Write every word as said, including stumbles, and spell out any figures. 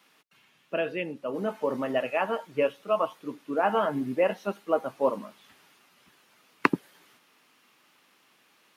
Presenta una forma allargada i es troba estructurada en diverses plataformes.